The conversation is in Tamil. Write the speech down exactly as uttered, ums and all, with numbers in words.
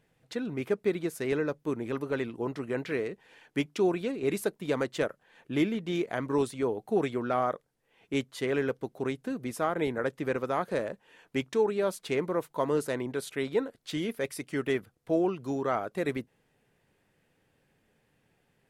நாட்டில் மிகப்பெரிய செயலிழப்பு நிகழ்வுகளில் ஒன்று என்று விக்டோரிய எரிசக்தி அமைச்சர் லில்லி டி ஆம்ப்ரோசியோ கூறியுள்ளார். இச்செயலிழப்பு குறித்து விசாரணை நடத்தி வருவதாக Victoria's chamber of commerce and இண்டஸ்ட்ரியின் chief executive போல் கூரா தெரிவித்தார்.